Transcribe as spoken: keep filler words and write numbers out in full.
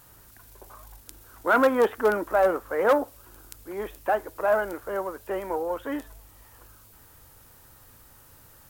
When we used to go and plough the field, we used to take a plough in the field with a team of horses.